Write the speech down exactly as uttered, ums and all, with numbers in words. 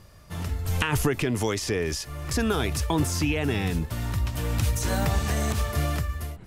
African Voices, tonight on C N N.